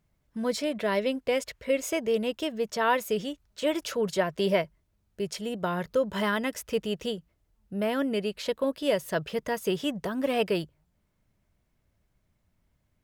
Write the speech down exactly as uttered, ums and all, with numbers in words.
मुझे driving test फिर से देने के विचार से ही चिढ़ छूट जाती है। पिछली बार तो भयानक स्थिति थी। मैं उन निरीक्षकों की असभ्यता से ही दंग रह गई।